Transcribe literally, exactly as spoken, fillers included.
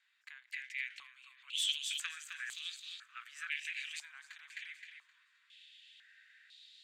Tieto my, oni sú celé celé a vyzerajú tak hrozne na krv.